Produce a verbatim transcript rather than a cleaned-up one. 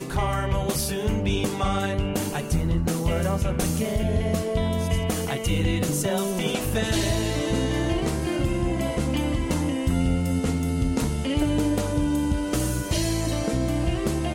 Karma will soon be mine. I didn't know what I was up against. I did it in self-defense.